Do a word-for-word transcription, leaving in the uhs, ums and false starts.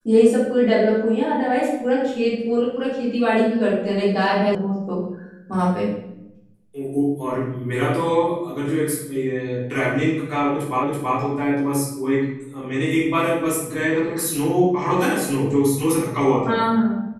यही सब पूरी डेवलप हुई है, अदरवाइज पूरा खेत, वो लोग पूरा खेती बाड़ी भी करते हैं, लाइक गाय भैंस बहुत लोग वहां पे। वो- और मेरा तो, अगर जो ट्रैवलिंग का कुछ बात होता है तो बस वो एक, मैंने एक बार बस गए थे तो एक स्नो पहाड़ होता है ना, स्नो जो स्नो से ढका हुआ होता है, हाँ हाँ